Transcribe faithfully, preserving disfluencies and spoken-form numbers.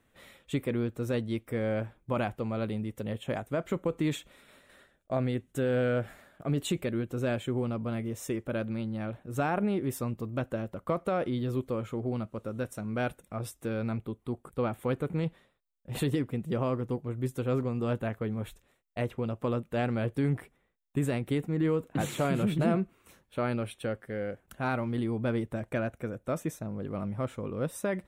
sikerült az egyik barátommal elindítani egy saját webshopot is, amit, amit sikerült az első hónapban egész szép eredménnyel zárni, viszont ott betelt a kata, így az utolsó hónapot, a decembert, azt nem tudtuk tovább folytatni, és egyébként így a hallgatók most biztos azt gondolták, hogy most egy hónap alatt termeltünk tizenkét milliót, hát sajnos nem, sajnos csak három millió bevétel keletkezett, azt hiszem, vagy valami hasonló összeg,